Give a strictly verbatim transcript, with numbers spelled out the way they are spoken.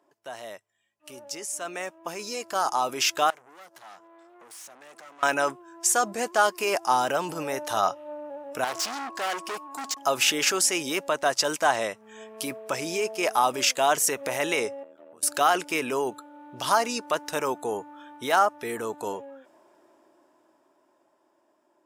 लगता है कि जिस समय पहिए का आविष्कार हुआ था उस समय का मानव सभ्यता के आरंभ में था। प्राचीन काल के कुछ अवशेषों से ये पता चलता है कि पहिए के आविष्कार से पहले उस काल के लोग भारी पत्थरों को या पेड़ों को